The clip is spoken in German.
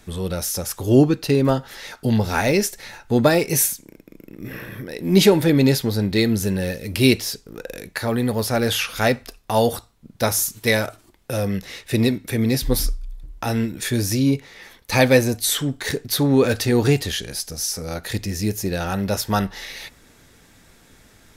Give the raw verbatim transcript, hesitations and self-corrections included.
so dass das grobe Thema umreißt, wobei es nicht um Feminismus in dem Sinne geht. Caroline Rosales schreibt auch, dass der ähm, Feminismus an für sie teilweise zu, zu äh, theoretisch ist. Das äh, kritisiert sie daran, dass man